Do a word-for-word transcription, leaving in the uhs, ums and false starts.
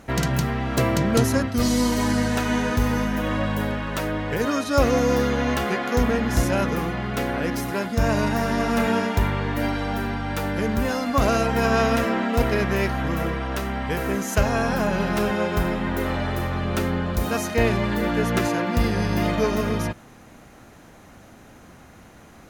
No sé tú, pero yo te he comenzado a extrañar. En mi almohada no te dejo de pensar. Las gentes, mis amigos,